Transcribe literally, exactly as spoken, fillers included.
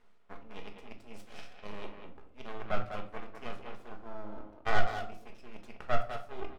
activities, uh, you know, like uh, volunteers also who are in the security craft. So